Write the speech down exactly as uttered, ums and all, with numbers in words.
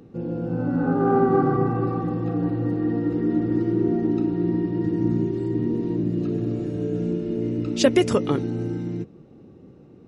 Chapitre un.